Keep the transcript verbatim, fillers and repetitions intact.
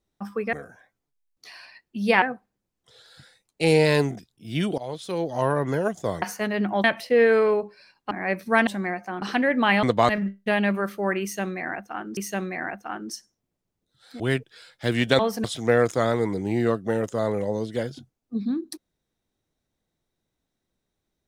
Off we go. Yeah. And you also are a marathon. And an up to, uh, I've run a marathon, one hundred miles. I've done over forty some marathons, some marathons. Where have you done the Boston Marathon and the New York Marathon and all those guys? Mm-hmm.